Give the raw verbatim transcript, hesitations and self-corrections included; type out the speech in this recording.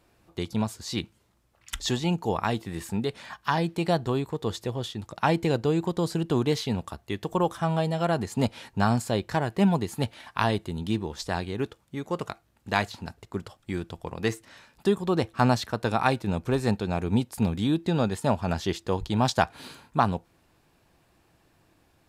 できますし、主人公は相手ですんで、相手がどういうことをしてほしいのか、相手がどういうことをすると嬉しいのかっていうところを考えながらですね、何歳からでもですね、相手にギブをしてあげるということが大事になってくるというところです。ということで、話し方が相手のプレゼントになるみっつの理由っていうのはですね、お話ししておきました。まあ、あの、